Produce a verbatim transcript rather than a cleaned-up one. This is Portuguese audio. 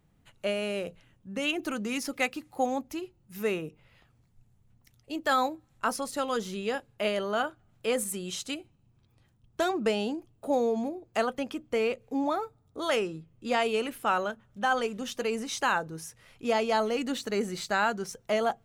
É, dentro disso, o que é que Conte vê? Então, a sociologia, ela existe também como ela tem que ter uma lei. E aí ele fala da lei dos três estados. E aí a lei dos três estados, ela